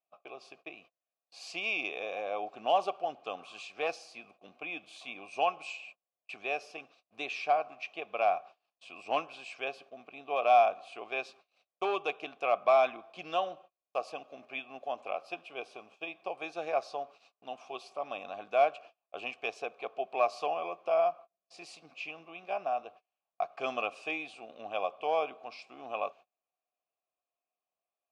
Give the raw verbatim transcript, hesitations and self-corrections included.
pela C P I. Se é, o que nós apontamos tivesse sido cumprido, se os ônibus tivessem deixado de quebrar, se os ônibus estivessem cumprindo horários, se houvesse todo aquele trabalho que não está sendo cumprido no contrato, se ele tivesse sendo feito, talvez a reação não fosse tamanha. Na realidade, a gente percebe que a população ela está se sentindo enganada. A Câmara fez um, um relatório, construiu um relatório,